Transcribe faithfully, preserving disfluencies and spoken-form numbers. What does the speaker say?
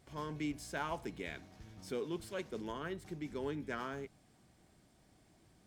Palm Beach South again. So it looks like the lines could be going down